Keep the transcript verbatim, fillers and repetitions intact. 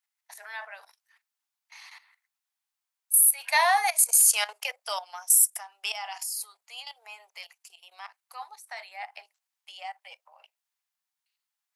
hacer una pregunta. Si cada decisión que tomas cambiara sutilmente el clima, ¿cómo estaría el día de hoy?